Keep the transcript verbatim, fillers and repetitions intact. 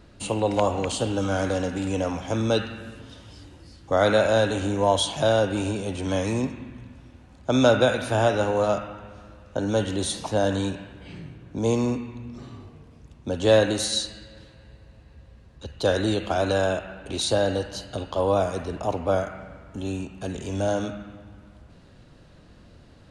صلى الله وسلم على نبينا محمد وعلى آله وأصحابه أجمعين. أما بعد، فهذا هو المجلس الثاني من مجالس التعليق على رسالة القواعد الأربع للإمام